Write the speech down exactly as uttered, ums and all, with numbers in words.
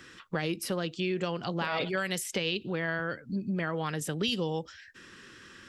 right? So like you don't allow, right. you're in a state where marijuana is illegal.